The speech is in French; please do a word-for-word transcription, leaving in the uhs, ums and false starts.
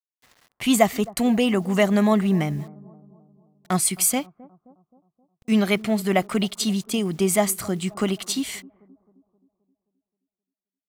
puis a fait tomber le gouvernement lui-même. Un succès? Une réponse de la collectivité au désastre du collectif?